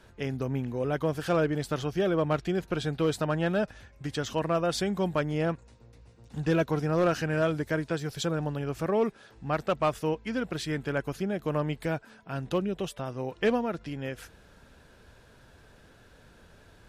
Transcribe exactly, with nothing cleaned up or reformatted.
en domingo. La concejala de Bienestar Social, Eva Martínez, presentó esta mañana dichas jornadas en compañía de la Coordinadora General de Cáritas Diocesana de Mondoñedo Ferrol, Marta Pazo, y del presidente de la Cocina Económica, Antonio Tostado. Eva Martínez.